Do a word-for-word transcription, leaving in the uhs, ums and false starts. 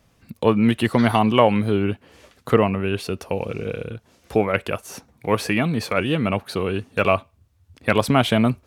Och mycket kommer handla om hur coronaviruset har eh, påverkat vår scen i Sverige, men också i hela, hela Smash-scenen.